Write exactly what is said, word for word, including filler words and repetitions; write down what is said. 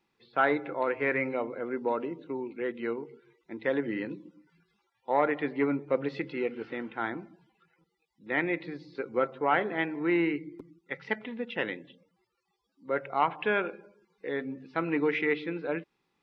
sight or hearing of everybody through radio and television, or it is given publicity at the same time, then it is worthwhile, and we accepted the challenge. But after uh, some negotiations,